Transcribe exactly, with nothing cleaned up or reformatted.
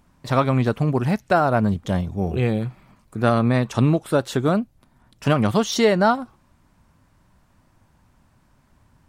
자가격리자 통보를 했다라는 입장이고 예. 그다음에 전 목사 측은 저녁 여섯 시에나